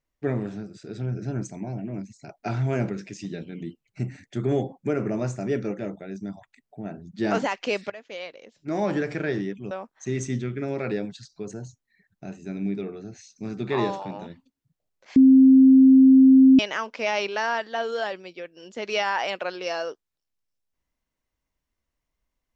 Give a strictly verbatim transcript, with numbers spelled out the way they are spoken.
Bueno, pues eso, eso no, eso no está mala, ¿no? Eso está... Ah, bueno, pero es que sí, ya entendí. Yo como, bueno, pero ambas están bien, pero claro, ¿cuál es mejor que cuál? O Ya. sea, ¿qué prefieres? No, yo era que revivirlo. No. Sí, sí, yo que no borraría muchas cosas, así están muy dolorosas. No sé, tú querías, Oh. cuéntame. Bien, aunque hay la, la duda del millón, sería en realidad